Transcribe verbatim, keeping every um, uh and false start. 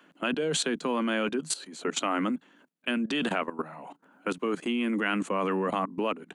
I dare say Tolomeo did see Sir Simon, and did have a row, as both he and grandfather were hot-blooded.